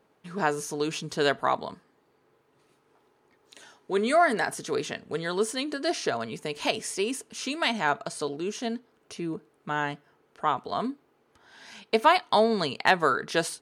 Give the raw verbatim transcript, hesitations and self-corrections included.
who has a solution to their problem. When you're in that situation, when you're listening to this show and you think, hey, Stace, she might have a solution to my problem. If I only ever just